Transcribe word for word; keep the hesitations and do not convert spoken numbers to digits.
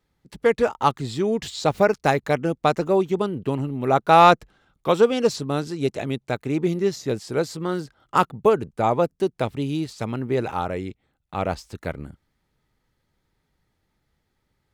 تہٕ پٮ۪ٹھٕ اکھ زیوٗٹھ سفر طے کرنہٕ پتہٕ گوٚو یِمن دۄن ہُنٛد مُلاقات قزوینس منٛز، ییٚتہِ امہِ تقریبہِ ہِنٛدِس سلسلس منٛز اکھ بٔڑ دعوت تہٕ تفریحی سمن ویل آیہِ آراستہٕ کرنہٕ۔